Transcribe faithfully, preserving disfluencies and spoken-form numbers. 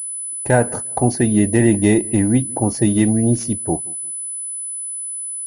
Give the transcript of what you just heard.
quatre conseillers délégués et huit conseillers municipaux.